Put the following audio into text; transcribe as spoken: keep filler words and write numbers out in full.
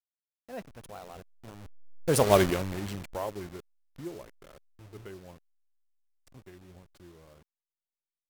And I think that's why a lot of young, there's a lot of young Asians probably that feel like that, that they want, okay, we want to uh,